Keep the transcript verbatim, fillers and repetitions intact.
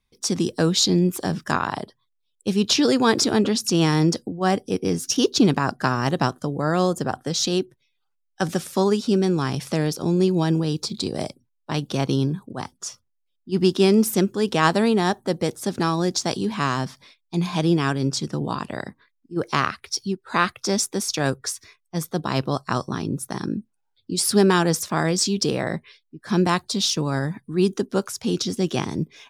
to the oceans of God. If you truly want to understand what it is teaching about God, about the world, about the shape of the fully human life, there is only one way to do it, by getting wet. You begin simply gathering up the bits of knowledge that you have and heading out into the water. You act. You practice the strokes as the Bible outlines them. You swim out as far as you dare. You come back to shore, read the book's pages again,